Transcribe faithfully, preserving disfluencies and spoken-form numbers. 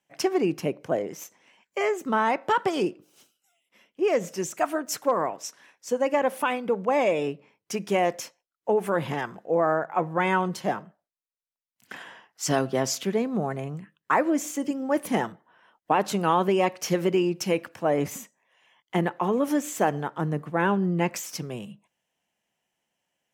activity take place is my puppy. He has discovered squirrels, so they got to find a way to get over him or around him. So yesterday morning, I was sitting with him, watching all the activity take place, and all of a sudden on the ground next to me,